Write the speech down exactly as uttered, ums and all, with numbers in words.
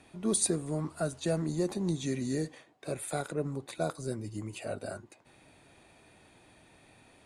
دو سوم از جمعیت نیجریه در فقر مطلق زندگی میکردند.